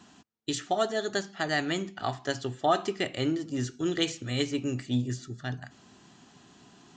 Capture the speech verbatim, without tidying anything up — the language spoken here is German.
Ich fordere das Parlament auf, das sofortige Ende dieses unrechtmäßigen Krieges zu verlangen.